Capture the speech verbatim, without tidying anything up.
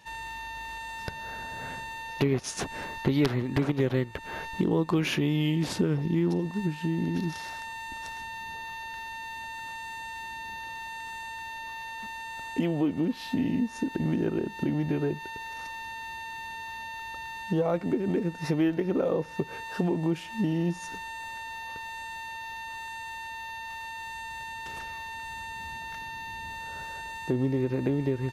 这个这一人这边的人，你我过十一岁，你我过十一。You bagus, lebih deret, lebih deret. Ya, aku nak nak sebelum nak lauf, aku bagus. Lebih deret, lebih deret.